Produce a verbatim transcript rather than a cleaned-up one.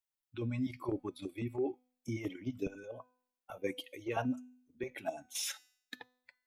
Domenico Pozzovivo y est le leader avec Jan Becklenz.